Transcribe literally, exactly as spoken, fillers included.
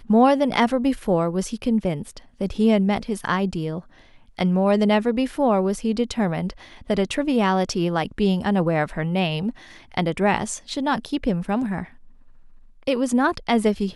More than ever before was he convinced that he had met his ideal, and more than ever before was he determined that a triviality like being unaware of her name and address should not keep him from her. It was not as if he